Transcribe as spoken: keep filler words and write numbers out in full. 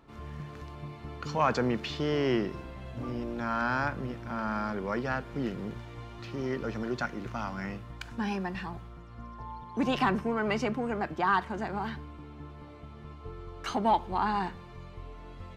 เขาอาจจะมีพี่มีน้ามีอาหรือว่าญาติผู้หญิงที่เรายังไม่รู้จักอีกหรือเปล่าไงไม่มันเท่าวิธีการพูดมันไม่ใช่พูดกันแบบญาติเข้าใจปะเขาบอกว่า